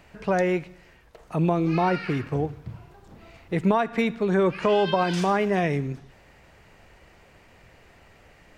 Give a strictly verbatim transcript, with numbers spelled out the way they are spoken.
plague among my people, if my people who are called by my name